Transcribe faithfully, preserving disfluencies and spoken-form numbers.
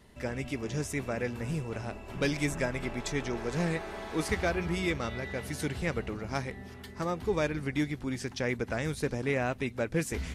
गाने की वजह से वायरल नहीं हो रहा, बल्कि इस गाने के पीछे जो वजह है उसके कारण भी ये मामला काफी सुर्खियां बटोर रहा है। हम आपको वायरल वीडियो की पूरी सच्चाई बताएं उससे पहले आप एक बार फिर से